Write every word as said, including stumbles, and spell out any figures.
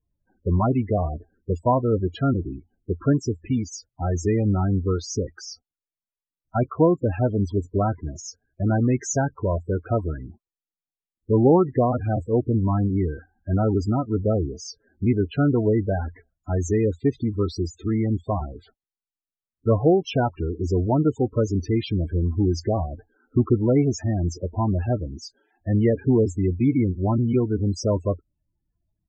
The mighty God, the Father of eternity, the Prince of Peace, Isaiah nine verse six. I clothe the heavens with blackness, and I make sackcloth their covering. The Lord God hath opened mine ear, and I was not rebellious, neither turned away back. Isaiah fifty verses three and five. The whole chapter is a wonderful presentation of Him who is God, who could lay His hands upon the heavens, and yet who as the obedient one yielded Himself up